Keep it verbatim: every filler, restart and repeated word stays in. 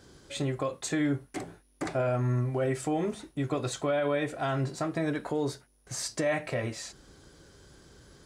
You've got two um, waveforms. You've got the square wave and something that it calls the staircase.